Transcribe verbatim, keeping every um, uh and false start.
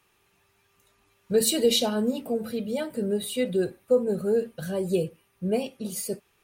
Monsieur de Charny comprit bien que Monsieur de Pomereux raillait, mais il se contentait.